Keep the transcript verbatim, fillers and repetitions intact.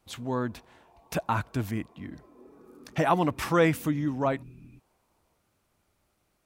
God's word to activate you. Hey, I want to pray for you right now.